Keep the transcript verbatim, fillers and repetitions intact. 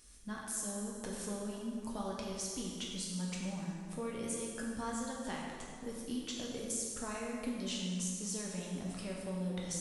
Not so, the flowing quality of speech is much more, for it is a composite effect, with each of its prior conditions deserving of careful notice.